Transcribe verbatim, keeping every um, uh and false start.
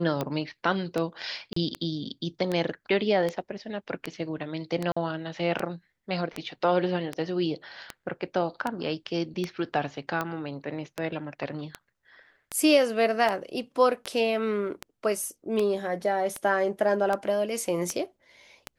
no dormir tanto y, y, y tener prioridad de esa persona porque seguramente no van a ser, mejor dicho, todos los años de su vida, porque todo cambia, hay que disfrutarse cada momento en esto de la maternidad. Sí, es verdad. Y porque, mm, pues, mi hija ya está entrando a la preadolescencia